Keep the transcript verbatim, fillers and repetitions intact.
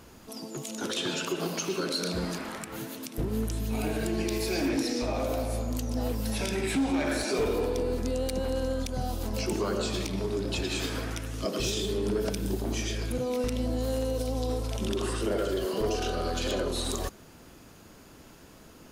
Tak ciężko wam czuwać ze mną. Ale nie chcemy spać. Chcemy czuwać z tobą. Czuwajcie i módlcie się, abyście nie ulegli pokusie. Duch wprawdzie chodzi, ale ciało